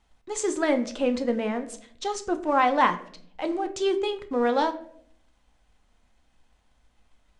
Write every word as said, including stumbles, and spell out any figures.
Missus Lynde came to the manse just before I left, and what do you think, Marilla?